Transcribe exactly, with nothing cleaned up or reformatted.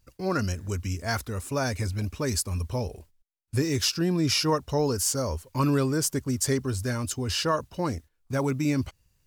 ornament would be after a flag has been placed on the pole. The extremely short pole itself unrealistically tapers down to a sharp point that would be impossible